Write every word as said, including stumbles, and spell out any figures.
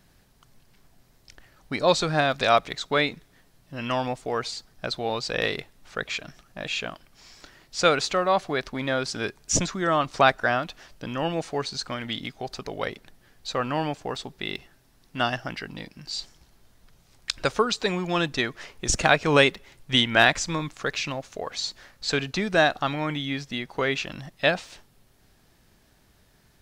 We also have the object's weight and a normal force as well as a friction as shown. So to start off with, we know that since we are on flat ground, the normal force is going to be equal to the weight. So our normal force will be nine hundred newtons. The first thing we want to do is calculate the maximum frictional force. So to do that, I'm going to use the equation F